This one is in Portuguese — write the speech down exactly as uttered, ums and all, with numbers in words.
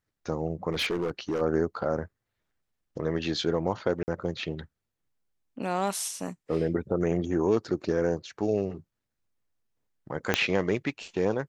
Então, quando chegou aqui, ela veio cara. Eu lembro disso, virou uma febre na cantina. Nossa. Eu lembro também de outro que era tipo um- uma caixinha bem pequena,